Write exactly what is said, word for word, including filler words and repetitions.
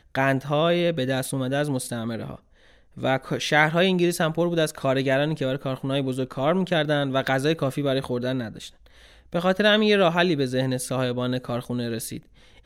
قندهای به دست اومده از مستعمره ها و شهرهای انگلیس هم پر بود از کارگرانی که برای کارخونه‌های بزرگ کار می‌کردن و غذای کافی برای خوردن نداشتن. به خاطر همین یه راه حلی به ذهن صاحبان کارخونه رسید.